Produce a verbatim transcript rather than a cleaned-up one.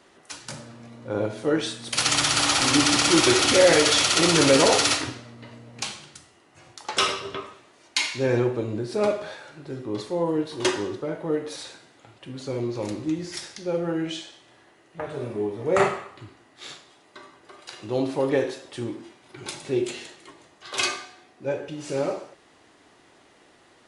Uh, first, you need to put the carriage in the middle. Then open this up. This goes forwards, this goes backwards. Two thumbs on these levers. Button goes away. Don't forget to take that piece out.